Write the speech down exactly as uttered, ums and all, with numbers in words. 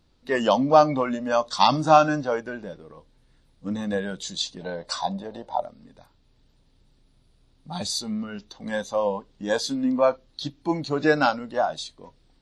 영광 돌리며 감사하는 저희들 되도록 은혜 내려 주시기를 간절히 바랍니다. 말씀을 통해서 예수님과 기쁜 교제 나누게 하시고